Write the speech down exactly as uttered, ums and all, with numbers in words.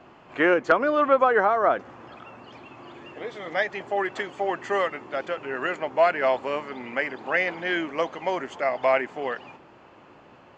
Good. Tell me a little bit about your hot rod. Well, this is a nineteen forty-two Ford truck that I took the original body off of and made a brand new locomotive style body for it.